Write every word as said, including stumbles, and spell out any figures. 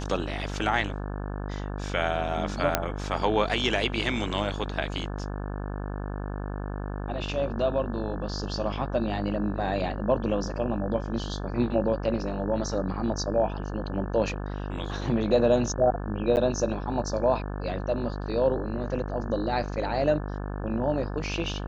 افضل لاعب في العالم. ف... ف... فهو اي لعيب يهمه ان هو ياخدها اكيد. انا شايف ده برضو، بس بصراحه يعني لما يعني برضو لو ذكرنا موضوع فينيسيوس ففي موضوع تاني زي موضوع مثلا محمد صلاح ألفين وتمنتاشر. مش قادر انسى مش قادر انسى ان محمد صلاح يعني تم اختياره ان هو ثالث افضل لاعب في العالم، وان هو ما يخشش